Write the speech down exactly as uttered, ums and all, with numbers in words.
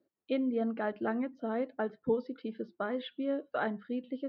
Indien galt lange Zeit als positives Beispiel für ein friedliches